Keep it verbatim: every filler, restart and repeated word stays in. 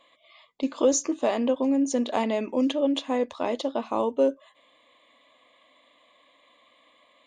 Die größten Veränderungen sind eine im unteren Teil breitere Haube